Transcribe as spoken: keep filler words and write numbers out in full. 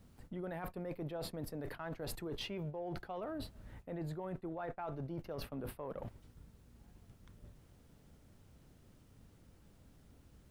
you're going to have to make adjustments in the contrast to achieve bold colors, and it's going to wipe out the details from the photo.